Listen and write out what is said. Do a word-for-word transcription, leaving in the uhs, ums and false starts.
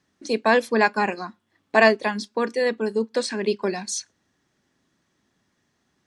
Su función principal fue la carga, para el transporte de productos agrícolas.